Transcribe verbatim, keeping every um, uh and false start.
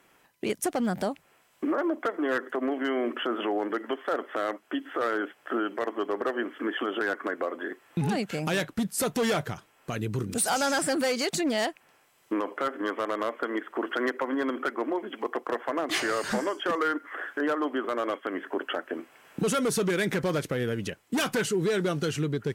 Co pan na to? No, no pewnie, jak to mówią, przez żołądek do serca. Pizza jest bardzo dobra, więc myślę, że jak najbardziej. No i pięknie. A jak pizza, to jaka, panie burmistrzu? Z ananasem wejdzie, czy nie? No pewnie, z ananasem i z kurczakiem. Nie powinienem tego mówić, bo to profanacja ponoć, ale ja lubię z ananasem i z kurczakiem. Możemy sobie rękę podać, panie Dawidzie. Ja też uwielbiam, też lubię te